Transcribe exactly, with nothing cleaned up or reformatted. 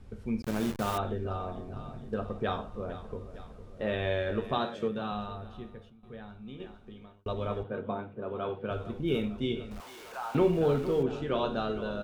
funzionalità della, della, della propria app, ecco. Eh, lo faccio da circa cinque anni, prima lavoravo per banche, lavoravo per altri clienti. Non molto uscirò dal